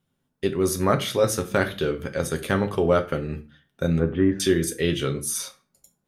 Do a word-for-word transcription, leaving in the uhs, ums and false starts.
It was much less effective as a chemical weapon than the G-series agents.